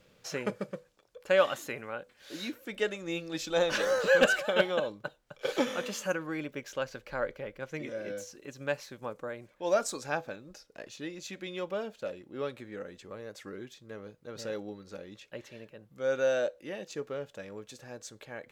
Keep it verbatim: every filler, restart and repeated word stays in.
Scene. Toyota scene, right? Are you forgetting the English language? What's going on? I just had a really big slice of carrot cake. I think yeah. it's it's messed with my brain. Well, that's what's happened, actually. It's been your birthday. We won't give your age away. That's rude. You never never yeah. say a woman's age. eighteen again. But, uh, yeah, it's your birthday, and we've just had some carrot